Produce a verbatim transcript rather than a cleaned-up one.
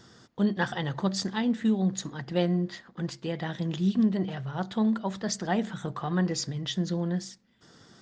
Und nach einer kurzen Einführung zum Advent und der darin liegenden Erwartung auf das dreifache Kommen des Menschensohnes